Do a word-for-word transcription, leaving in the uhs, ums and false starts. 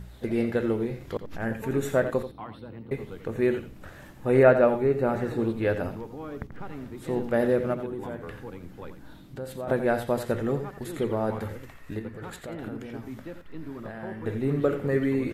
Gain कर लोगे and फिर उस फैट को तो फिर वही आ जाओगे जहाँ से शुरू किया था। सो so, पहले अपना बॉडी फैट दस बारह के आसपास कर लो, उसके बाद लीन बल्क स्टार्ट कर देना। एंड लीन बल्क में भी